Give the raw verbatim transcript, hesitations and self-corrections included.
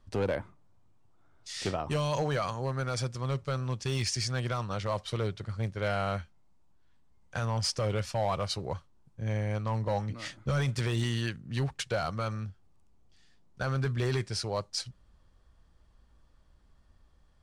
Då är det. Tyvärr. Ja, oh ja. Och jag menar, sätter man upp en notis till sina grannar så absolut, då kanske inte det är någon större fara så. Eh, någon gång. Nej. Nu har inte vi gjort det, men nej, men det blir lite så att